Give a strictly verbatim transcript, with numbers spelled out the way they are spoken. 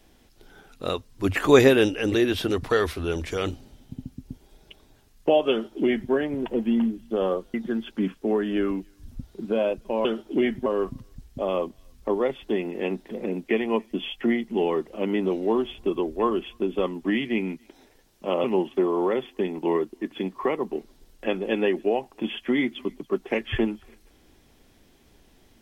Uh, would you go ahead and, and lead us in a prayer for them, John? Father, we bring these uh, agents before you that are we are uh, arresting and and getting off the street, Lord. I mean, the worst of the worst. As I'm reading criminals uh, they're arresting, Lord, it's incredible. And and they walk the streets with the protection